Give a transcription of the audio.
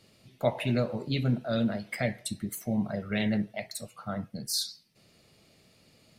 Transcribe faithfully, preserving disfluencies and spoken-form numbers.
popular, or even own a cape to perform a random act of kindness.